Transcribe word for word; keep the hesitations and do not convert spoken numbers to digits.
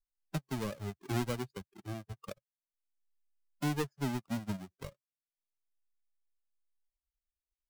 あとは、えー、映画でしたっけ？映画か。映画すごいよく見るんですが、